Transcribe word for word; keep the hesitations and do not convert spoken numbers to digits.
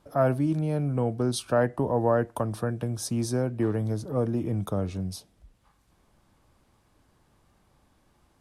Arvernian nobles tried to avoid confronting Caesar during his early incursions.